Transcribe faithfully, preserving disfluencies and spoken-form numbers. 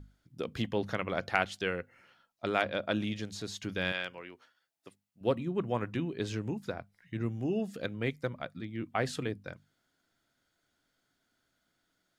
the people kind of attach their allegiances to them, or you. The, what you would want to do is remove that. You remove and make them. You isolate them.